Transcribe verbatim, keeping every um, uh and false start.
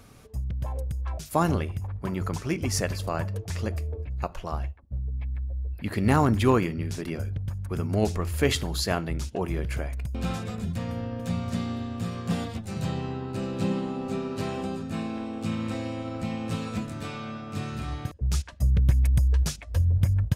Finally, when you're completely satisfied, click Apply. You can now enjoy your new video with a more professional sounding audio track.